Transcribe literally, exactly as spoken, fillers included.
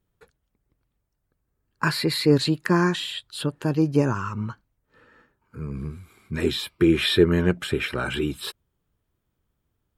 Asi si říkáš, co tady dělám. Nejspíš si mi nepřišla říct.